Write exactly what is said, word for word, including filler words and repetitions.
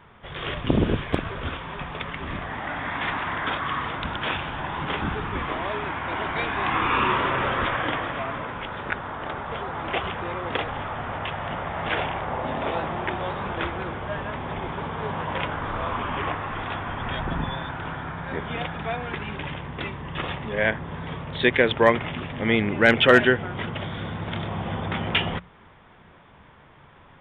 Yeah, sick as Bronc. I mean, Ram Charger.